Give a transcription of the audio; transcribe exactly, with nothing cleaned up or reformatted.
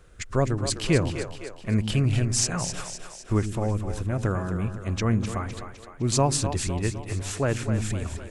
His brother was killed, and the king himself, who had followed with another army and joined the fight, was also defeated and fled from the field.